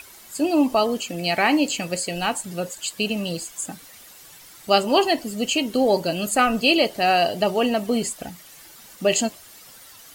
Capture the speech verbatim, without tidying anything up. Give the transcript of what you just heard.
Сына мы получим не ранее, чем восемнадцать-двадцать четыре месяца. Возможно, это звучит долго, но на самом деле это довольно быстро. Большинство